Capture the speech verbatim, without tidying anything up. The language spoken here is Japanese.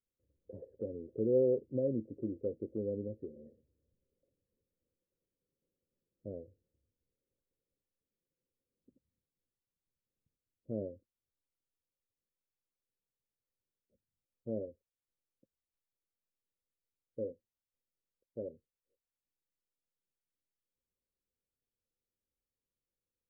確かに、それを毎日繰り返してそうなりますよね。はい。はい。はい。はい。はい。